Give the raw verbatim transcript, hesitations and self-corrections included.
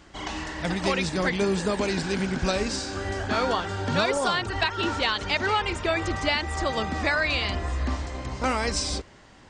Everything is going loose. Nobody's leaving the place. No one. No, no signs one. of backing down. Everyone is going to dance till the very end. All right.